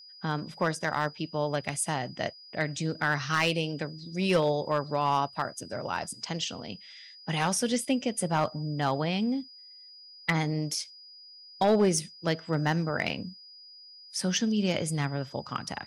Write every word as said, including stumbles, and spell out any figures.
Um, of course, there are people, like I said, that are do are hiding the real or raw parts of their lives intentionally. But I also just think it's about knowing and always like remembering social media is never the full context.